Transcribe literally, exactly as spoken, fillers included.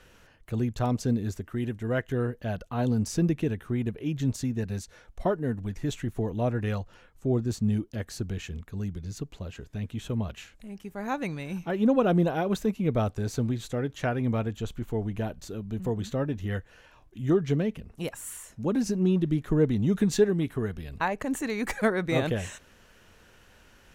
Khalib Thompson is the creative director at Island Syndicate, a creative agency that has partnered with History Fort Lauderdale for this new exhibition. Khalib, it is a pleasure. Thank you so much. Thank you for having me. Uh, you know what? I mean, I was thinking about this, and we started chatting about it just before we got uh, before mm-hmm. we started here. You're Jamaican. Yes. What does it mean to be Caribbean? You consider me Caribbean. I consider you Caribbean. Okay.